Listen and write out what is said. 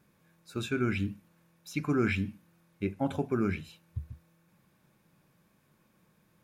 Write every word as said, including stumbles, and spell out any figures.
Sociologie, psychologie et anthropologie.